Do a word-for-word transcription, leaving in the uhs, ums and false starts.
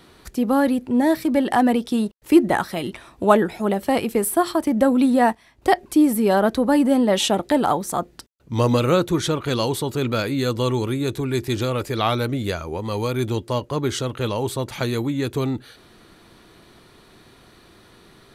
اختبار الناخب الأمريكي في الداخل والحلفاء في الساحة الدولية تأتي زيارة بايدن للشرق الأوسط. ممرات الشرق الأوسط المائية ضرورية للتجارة العالمية، وموارد الطاقة بالشرق الأوسط حيوية